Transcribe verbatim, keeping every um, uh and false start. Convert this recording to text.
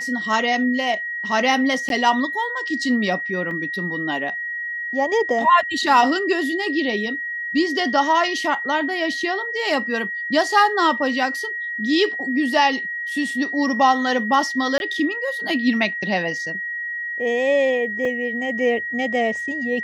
haremle haremle selamlık olmak için mi yapıyorum bütün bunları? Ya ne de? Padişahın gözüne gireyim. Biz de daha iyi şartlarda yaşayalım diye yapıyorum. Ya sen ne yapacaksın? Giyip güzel süslü urbanları, basmaları kimin gözüne girmektir hevesin? Ee, devir ne der, ne dersin? Ye